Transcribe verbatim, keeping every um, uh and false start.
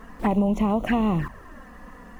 แปดโมงเช้าค่ะ